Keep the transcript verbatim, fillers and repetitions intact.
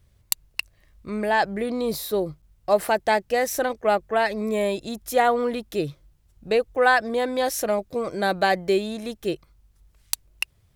Mlaɓluni so ofatake sran kla-kla nye itiawu like. Bekula mia-mia sranku na badeyi like.